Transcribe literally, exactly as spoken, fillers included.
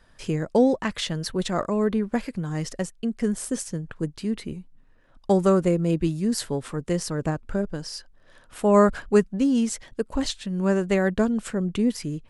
Here, all actions which are already recognized as inconsistent with duty, although they may be useful for this or that purpose. For with these, the question whether they are done from duty